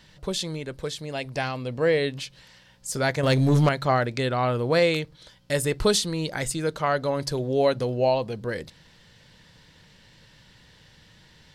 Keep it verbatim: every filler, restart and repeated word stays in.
pushing me to push me like down the bridge so that I can like move my car to get it out of the way. As they push me, I see the car going toward the wall of the bridge.